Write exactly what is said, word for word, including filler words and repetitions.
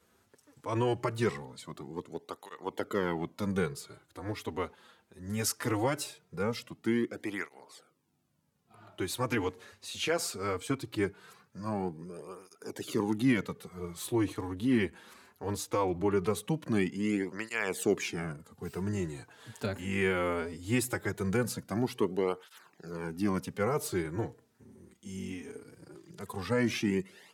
оно поддерживалось. Вот, вот, вот, такое, вот такая вот тенденция к тому, чтобы не скрывать, да, что ты оперировался. То есть, смотри, вот сейчас э, все-таки ну, эта хирургия, этот э, слой хирургии, он стал более доступный и меняется общее какое-то мнение. Так. И э, есть такая тенденция к тому, чтобы э, делать операции, ну, и окружающие